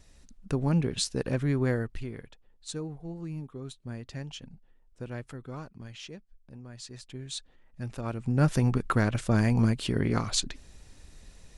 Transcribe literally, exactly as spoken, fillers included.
The wonders that everywhere appeared so wholly engrossed my attention that I forgot my ship and my sisters, and thought of nothing but gratifying my curiosity.